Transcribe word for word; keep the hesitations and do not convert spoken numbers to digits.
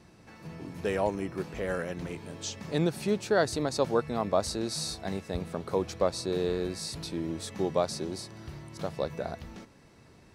They all need repair and maintenance. In the future, I see myself working on buses, anything from coach buses to school buses, stuff like that.